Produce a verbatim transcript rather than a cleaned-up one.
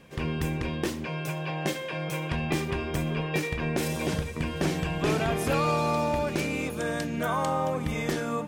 But I don't even know you